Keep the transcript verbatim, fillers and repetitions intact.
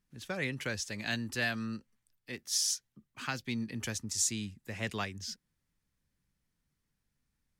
It's very interesting, and um, it's has been interesting to see the headlines